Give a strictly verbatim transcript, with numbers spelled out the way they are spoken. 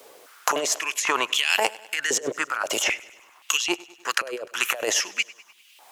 con istruzioni chiare ed esempi pratici. Così potrai applicare subito